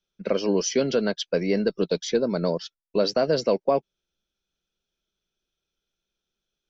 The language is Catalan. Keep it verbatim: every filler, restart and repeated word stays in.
resolucions en expedient de protecció de menors, les dades del qual